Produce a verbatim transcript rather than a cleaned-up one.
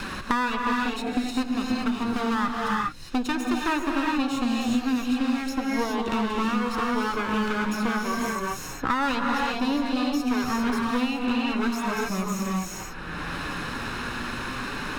I, for patient commitment to him belong, and justify the donation even of shears of wood and flowers of labor in God's service. I, his ordained minister, almost brave in my restlessness.